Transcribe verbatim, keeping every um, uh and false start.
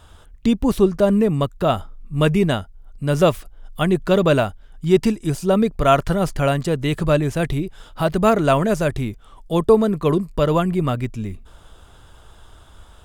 टिपू सुलतानने मक्का, मदिना, नजफ आणि करबला येथील इस्लामिक प्रार्थनास्थळांच्या देखभालीसाठी हातभार लावण्यासाठी ओटोमनकडून परवानगी मागितली.